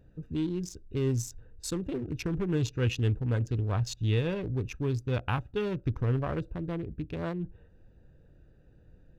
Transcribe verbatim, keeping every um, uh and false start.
of these is something the Trump administration implemented last year, which was that after the coronavirus pandemic began,